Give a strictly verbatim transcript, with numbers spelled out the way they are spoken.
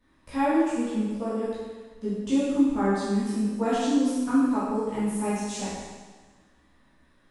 Carriage which included the two compartments in question was uncoupled and side-tracked.